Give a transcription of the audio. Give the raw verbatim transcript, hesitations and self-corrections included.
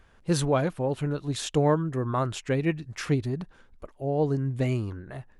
His wife alternately stormed, remonstrated, entreated, but all in vain.